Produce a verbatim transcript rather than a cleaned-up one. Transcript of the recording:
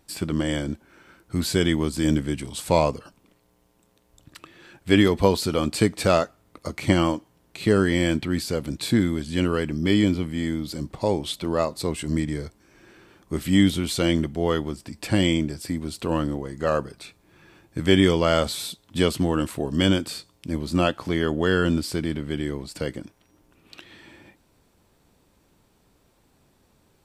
to the man who said he was the individual's father. Video posted on TikTok account Carrie Ann three seven two has generated millions of views and posts throughout social media, with users saying the boy was detained as he was throwing away garbage. The video lasts just more than four minutes. It was not clear where in the city the video was taken.